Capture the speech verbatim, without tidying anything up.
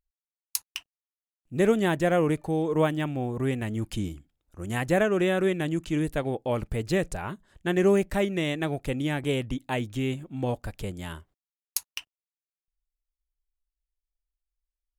Nĩ rũnyanjara rũrĩkũ rwa nyamũ rwĩna nyuki? Rũnyanjara rũrĩa rwĩna nyuki rwĩtagwo Olpejeta na nĩ rũĩkaine na gũkenia agendi aingĩ moka Kenya.